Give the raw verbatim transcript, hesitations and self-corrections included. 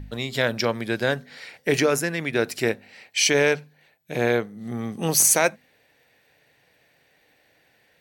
که انجام میدادن اجازه نمیداد که شعر اون صد